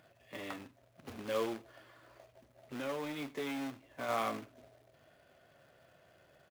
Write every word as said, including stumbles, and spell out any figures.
and know know anything um,